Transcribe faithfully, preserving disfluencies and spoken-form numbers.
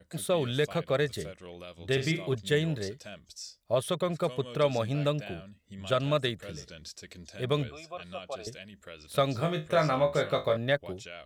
ବଂଶ ଉଲ୍ଲେଖ କରେ ଯେ ଦେବୀ ଉଜ୍ଜୈନରେ ଅଶୋକଙ୍କ ପୁତ୍ର ମହିନ୍ଦଙ୍କୁ ଜନ୍ମ ଦେଇଥିଲେ ଏବଂ ଦୁଇ ବର୍ଷ ପରେ ସଂଘମିତ୍ରା ନାମକ ଏକ କନ୍ୟାକୁ